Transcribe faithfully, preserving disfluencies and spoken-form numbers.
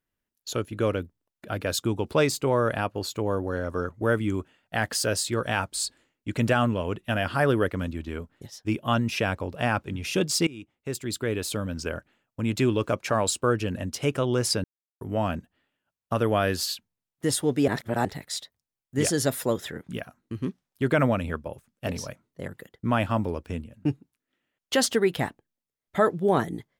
So if you go to, I guess, Google Play Store, Apple Store, wherever, wherever you access your apps, you can download, and I highly recommend you do, yes. the Unshackled app. And you should see History's Greatest Sermons there. When you do, look up Charles Spurgeon and take a listen for one. Otherwise... This will be out of context. This yeah. is a flow-through. Yeah. Mm-hmm. You're going to want to hear both. Anyway. Yes, they are good. My humble opinion. Just to recap. Part one